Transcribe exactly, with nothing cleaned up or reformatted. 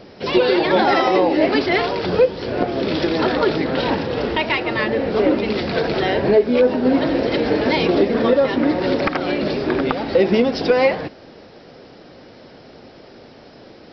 Hoe is het? Goed. Oh, goed. Ga kijken naar de doelpunten. Nee, hier alsjeblieft. Nee, ik vind het alsjeblieft. Even hier met z'n tweeën.